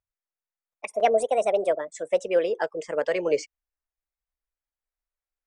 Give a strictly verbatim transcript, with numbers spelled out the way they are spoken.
Estudià música des de ben jove, solfeig i violí al Conservatori Municipal.